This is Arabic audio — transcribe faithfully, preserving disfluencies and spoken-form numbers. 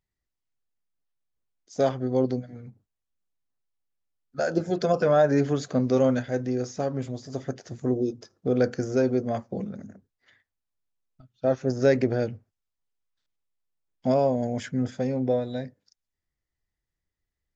صاحبي برضو من. لا دي فول طماطم عادي، دي فول اسكندراني عادي، بس صاحبي مش مستلطف حتة الفول بيض، يقول لك ازاي بيض مع فول يعني. مش عارف ازاي اجيبها له. اه مش من الفيوم بقى ولا ايه؟